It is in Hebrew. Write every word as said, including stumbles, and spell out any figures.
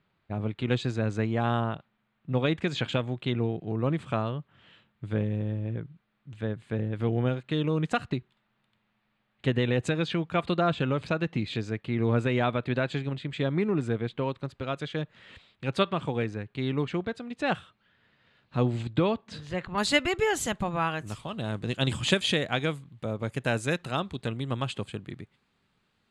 אבל כאילו יש איזו הזיה נוראית כזה, שעכשיו הוא כאילו, הוא לא נבחר, ו... ו... ו... והוא אומר כאילו, ניצחתי. כדי לייצר איזשהו קרב תודעה שלא הפסדתי, שזה כאילו הזיה, ואת יודעת שיש גם אנשים שיאמינו לזה, ויש תיאוריות קונספירציה שרצות מאחורי זה, כאילו שהוא בעצם ניצח. העובדות... זה כמו שביבי עושה פה בארץ. נכון, אני חושב שאגב, בקטע הזה, טראמפ הוא תלמיד ממש טוב של ביבי.